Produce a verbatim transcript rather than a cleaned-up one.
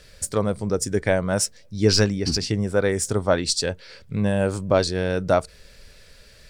stronę Fundacji D K M S, jeżeli jeszcze się nie zarejestrowaliście w bazie D A W.